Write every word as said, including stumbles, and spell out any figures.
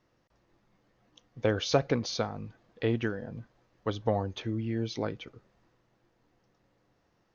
Their second son, Adrian, was born two years later.